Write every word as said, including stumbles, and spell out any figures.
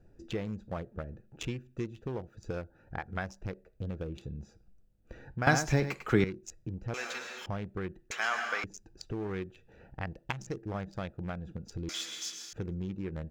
James Whitebread, Chief Digital Officer at Mastech Innovations. Mastech creates intelligent, hybrid, cloud-based storage and asset lifecycle management solutions for the media and